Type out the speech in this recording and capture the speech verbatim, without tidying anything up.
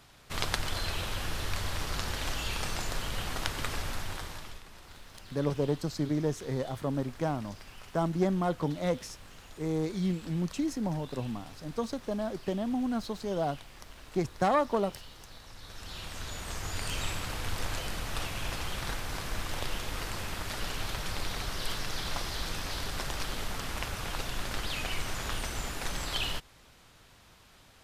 de los derechos civiles eh, afroamericanos, también Malcolm X eh, y muchísimos otros más. Entonces ten, tenemos una sociedad que estaba colapsada.